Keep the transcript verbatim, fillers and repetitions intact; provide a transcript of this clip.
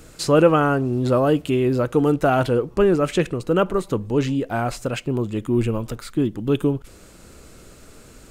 sledování, za lajky, za komentáře, úplně za všechno. Jste naprosto boží a já strašně moc děkuju, že mám tak skvělý publikum.